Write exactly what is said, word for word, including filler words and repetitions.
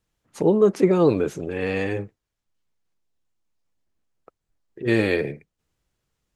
そんな違うんですね。ええ。